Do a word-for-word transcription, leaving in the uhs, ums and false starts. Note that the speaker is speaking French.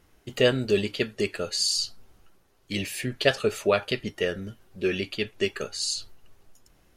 Capitaine de l'équipe d'Écosse. Il fut quatre fois capitaine de l'équipe d'Écosse.